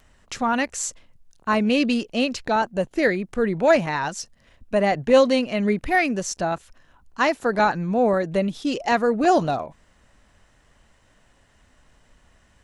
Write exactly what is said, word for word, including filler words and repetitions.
Tronics, I maybe ain't got the theory Pretty Boy has, but at building and repairing the stuff, I've forgotten more than he ever will know.